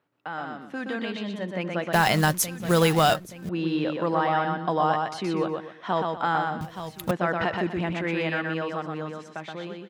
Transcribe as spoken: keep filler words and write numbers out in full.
um, food donations and things like that, and that's really what we rely on a lot to help um, with our pet food pantry and our Meals on Wheels especially.